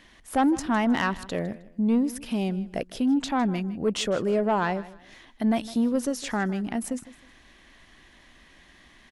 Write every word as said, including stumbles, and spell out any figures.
Some time after, news came that King Charming would shortly arrive, and that he was as charming as his